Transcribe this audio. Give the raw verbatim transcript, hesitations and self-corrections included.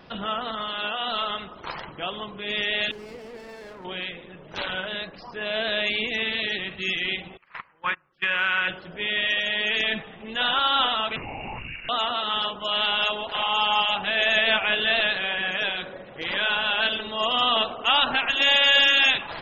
قلبي ودك سيدي وجت بالنار وآه عليك يا الموت آه عليك